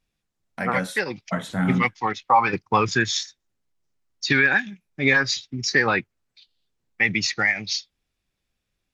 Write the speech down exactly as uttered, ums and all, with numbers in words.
I I guess feel like our Team sound. Up Force is probably the closest to it. I, I guess you could say like maybe Scrams.